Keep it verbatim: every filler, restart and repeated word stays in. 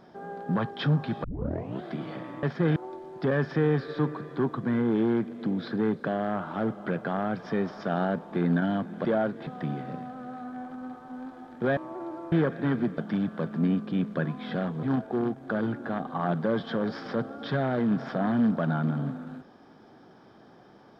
बच्चों की होती है। ऐसे जैसे सुख दुख में एक दूसरे का हर प्रकार से साथ देना प्यार देती है, वह अपने पति पत्नी की परीक्षा को कल का आदर्श और सच्चा इंसान बनाना